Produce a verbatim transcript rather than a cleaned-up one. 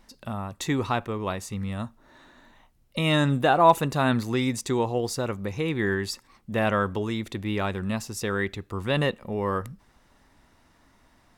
uh, to hypoglycemia. And that oftentimes leads to a whole set of behaviors that are believed to be either necessary to prevent it or